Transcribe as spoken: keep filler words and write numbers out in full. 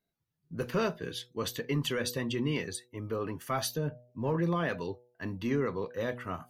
The purpose was to interest engineers in building faster, more reliable and durable aircraft.